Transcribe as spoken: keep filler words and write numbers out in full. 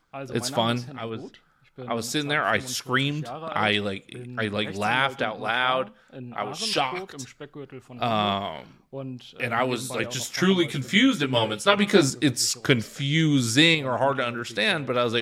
Also, it's fun. I was I was sitting there. I screamed. I like I like laughed out loud. I was shocked. Um, and I was like just truly confused at moments. Not because it's confusing or hard to understand, but I was like,